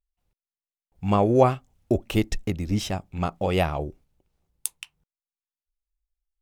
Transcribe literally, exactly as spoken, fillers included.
Maua oket e dirisha ma oyaw.